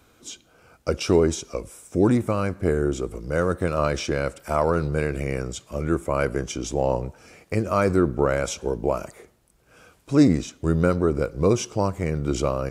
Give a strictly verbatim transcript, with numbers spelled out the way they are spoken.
A choice of forty-five pairs of American iShaft hour and minute hands under five inches long in either brass or black. Please remember that most clock hand design